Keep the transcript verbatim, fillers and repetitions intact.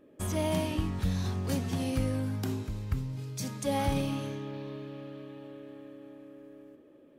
Stay with you today.